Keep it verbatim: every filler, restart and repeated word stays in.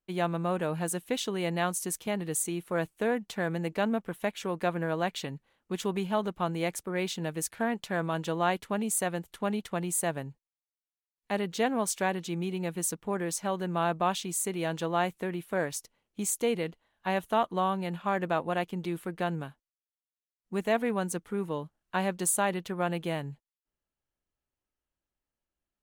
Yamamoto has officially announced his candidacy for a third term in the Gunma Prefectural Governor election, which will be held upon the expiration of his current term on July twenty-seventh, twenty twenty-seven. At a general strategy meeting of his supporters held in Maebashi City on July thirty-first, he stated, "I have thought long and hard about what I can do for Gunma. With everyone's approval, I have decided to run again."